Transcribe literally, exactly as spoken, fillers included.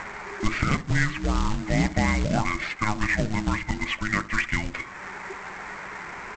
The Shanties were ruled by orders, and original members of the Screen Actors Guild.